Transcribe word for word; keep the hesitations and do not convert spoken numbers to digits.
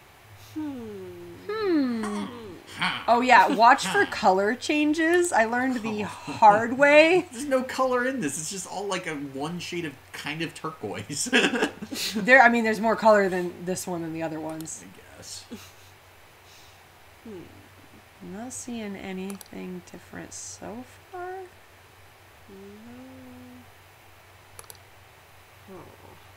Hmm. Hmm. Oh yeah, watch for color changes. I learned the hard way. There's no color in this. It's just all like a one shade of kind of turquoise. There, I mean, there's more color than this one than the other ones. I guess. Hmm. I'm not seeing anything different so far. No. Oh.